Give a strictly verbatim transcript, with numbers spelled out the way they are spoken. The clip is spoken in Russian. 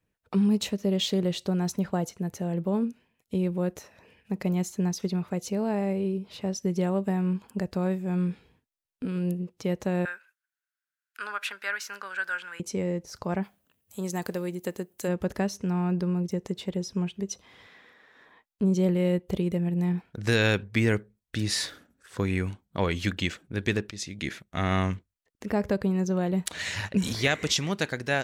Мы чё-то решили, что у нас не хватит на целый альбом. И вот, наконец-то, нас, видимо, хватило. И сейчас доделываем, готовим. Где-то... Ну, в общем, первый сингл уже должен выйти скоро. Я не знаю, когда выйдет этот э, подкаст, но думаю, где-то через, может быть, недели три, наверное. The bitter piece for you. Oh, you give. The bitter piece you give. Um... Как только не называли. Я почему-то, когда